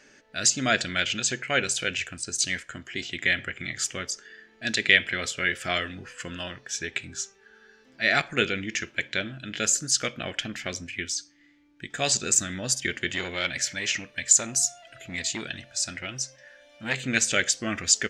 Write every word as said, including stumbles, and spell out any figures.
As you might imagine, this required a strategy consisting of completely game-breaking exploits, and the gameplay was very far removed from normal Crusader Kings. I uploaded on YouTube back then, and it has since gotten over ten thousand views. Because it is my most viewed video where an explanation would make sense, looking at you any percent runs, I'm making this to experiment with scripting